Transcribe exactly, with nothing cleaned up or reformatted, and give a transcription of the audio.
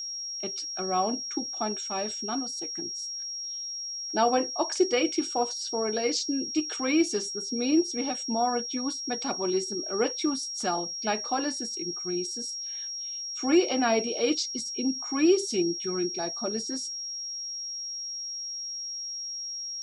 at around two point five nanoseconds. Now, when oxidative phosphorylation decreases, this means we have more reduced metabolism, a reduced cell, glycolysis increases. Free N A D H is increasing during glycolysis,